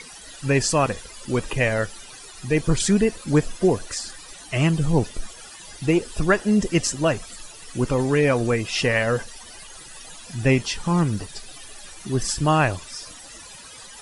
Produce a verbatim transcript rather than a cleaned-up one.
They sought it with care. They pursued it with forks and hope. They threatened its life with a railway share. They charmed it with smiles